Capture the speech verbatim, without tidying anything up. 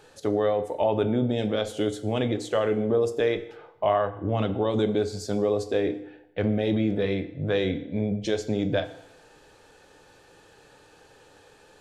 the world for all the newbie investors who want to get started in real estate or want to grow their business in real estate, and maybe they, they just need that